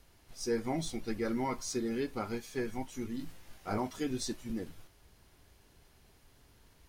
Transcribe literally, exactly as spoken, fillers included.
Ces vents sont également accélérés par effet Venturi à l'entrée de ces tunnels.